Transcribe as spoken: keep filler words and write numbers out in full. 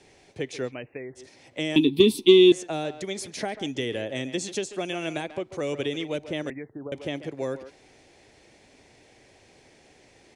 picture of my face. And this is uh, doing some tracking data. And this is just running on a MacBook Pro, but any webcam or U S B webcam could work.